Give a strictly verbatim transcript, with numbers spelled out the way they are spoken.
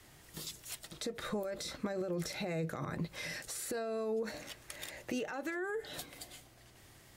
to put my little tag on. So the other